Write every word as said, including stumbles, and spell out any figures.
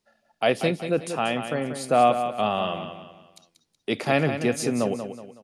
I think the time frame stuff, um, it kind of gets in the